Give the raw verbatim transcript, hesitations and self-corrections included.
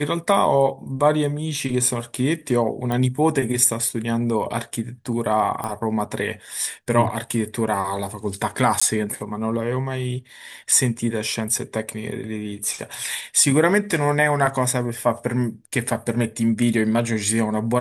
In realtà ho vari amici che sono architetti, ho una nipote che sta studiando architettura a Roma tre, però Mm. architettura alla facoltà classica, insomma, non l'avevo mai sentita scienze e tecniche dell'edilizia. Sicuramente non è una cosa che fa per, che fa per me ti invidio, immagino ci sia una buona